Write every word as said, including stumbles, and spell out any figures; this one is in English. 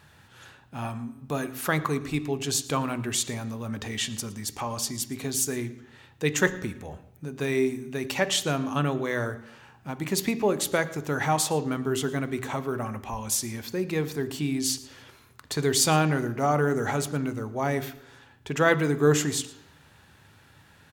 Um, but frankly, people just don't understand the limitations of these policies because they they trick people. They they catch them unaware uh, because people expect that their household members are going to be covered on a policy. If they give their keys to their son or their daughter, their husband or their wife to drive to the grocery store,